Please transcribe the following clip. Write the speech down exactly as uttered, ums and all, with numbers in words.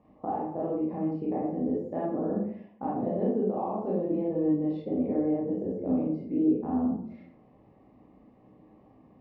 class that'll be coming to you guys in December. Um, and this is also going to be in the Mid-Michigan area. This is going to be um,